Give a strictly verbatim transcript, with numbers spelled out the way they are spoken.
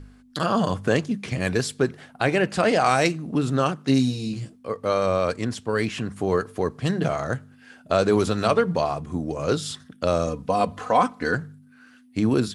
Oh, thank you, Candace. But I got to tell you, I was not the uh, inspiration for for Pindar. Uh, there was another Bob who was uh, Bob Proctor. He was